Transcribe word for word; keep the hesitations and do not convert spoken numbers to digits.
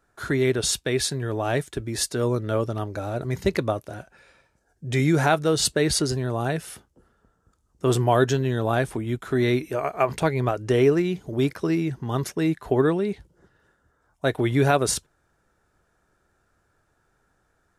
create a space in your life to be still and know that I'm God? I mean, think about that. Do you have those spaces in your life? Those margins in your life where you create, I'm talking about daily, weekly, monthly, quarterly, like where you have a